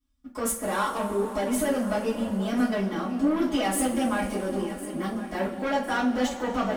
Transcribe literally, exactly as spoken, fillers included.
ಅದಕ್ಕೋಸ್ಕರ ಅವರು ಪರಿಸರದ ಬಗೆಗಿನ ನಿಯಮಗಳನ್ನ ಪೂರ್ತಿ ಅಸಡ್ಡೆ ಮಾಡ್ತಿರೋದು ನಂಗೆ ತಡ್ಕೊಳಕ್ ಆಗದಷ್ಟು ಕೋಪ